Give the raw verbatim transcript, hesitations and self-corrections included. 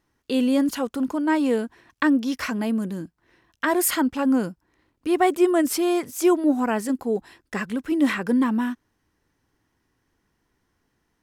"Alien" सावथुनखौ नायो आं गिखांनाय मोनो आरो सानफ्लाङो बेबायदि मोनसे जिउ महरा जोंखौ गाग्लोबफैनो हागोन नामा।